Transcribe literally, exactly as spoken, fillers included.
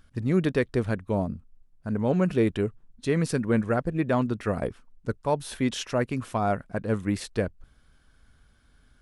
The new detective had gone, and a moment later, Jameson went rapidly down the drive, the Cobb's feet striking fire at every step.